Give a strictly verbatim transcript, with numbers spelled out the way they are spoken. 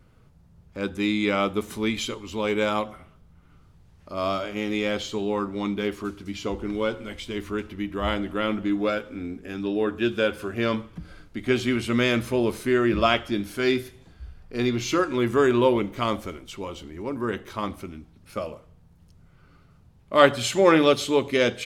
had the uh, the fleece that was laid out, uh, and he asked the Lord one day for it to be soaking wet, next day for it to be dry and the ground to be wet, and, and the Lord did that for him because he was a man full of fear. He lacked in faith, and he was certainly very low in confidence, wasn't he? He wasn't very a confident fellow. All right, this morning let's look at